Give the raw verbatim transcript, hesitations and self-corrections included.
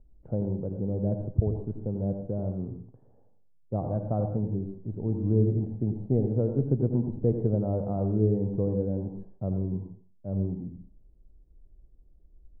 training, but you know, that support system, that um, yeah, that side of things is, is always really interesting to see. And so just a different perspective, and I, I really enjoyed it. And I mean, I mean.